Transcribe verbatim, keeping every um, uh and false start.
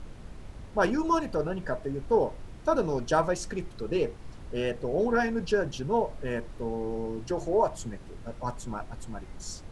まあ、ユーモニとは何かというと、ただの JavaScript で、えーと、オンラインジャッジの、えーと、情報を集めて、集ま、集まります。